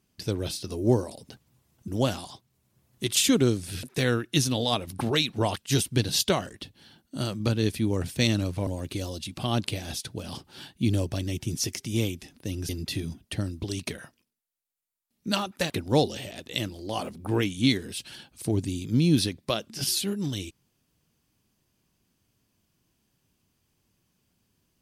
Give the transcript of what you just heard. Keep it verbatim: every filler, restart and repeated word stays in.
to the rest of the world. Well, it should have, there isn't a lot of great rock, just been a start. Uh, but if you are a fan of our archaeology podcast, well, you know by nineteen sixty-eight, things begin to turn bleaker. Not that rock and roll ahead, and a lot of great years for the music, but certainly